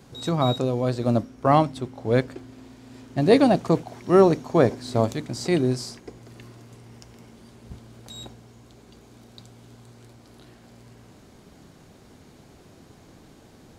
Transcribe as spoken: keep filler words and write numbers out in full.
too hot, otherwise they're gonna brown too quick. And they're gonna cook really quick. So if you can see this,